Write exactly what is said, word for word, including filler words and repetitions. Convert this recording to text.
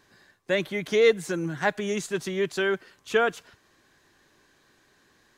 Thank you, kids, and happy Easter to you too. Church,